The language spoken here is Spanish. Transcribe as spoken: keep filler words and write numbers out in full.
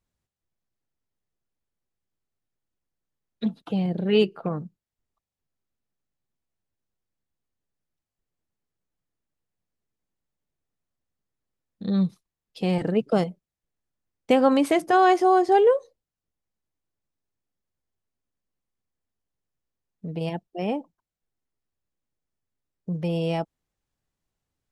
Qué rico. Mm, qué rico. ¿Te comiste todo eso vos solo? Vea pues, vea.